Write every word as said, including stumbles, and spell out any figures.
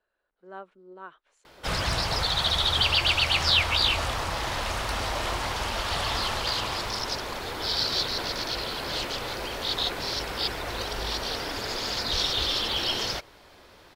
Love laughs.